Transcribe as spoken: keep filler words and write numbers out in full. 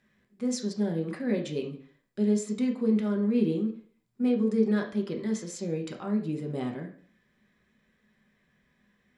This was not encouraging, but as the Duke went on reading, Mabel did not think it necessary to argue the matter.